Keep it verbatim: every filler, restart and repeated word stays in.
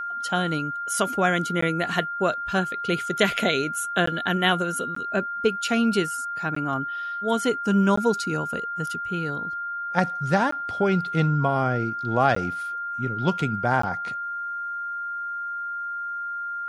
turning software engineering that had worked perfectly for decades, and, and now there was a, a big changes coming on. Was it the novelty of it that appealed? At that point in my life, you know, looking back,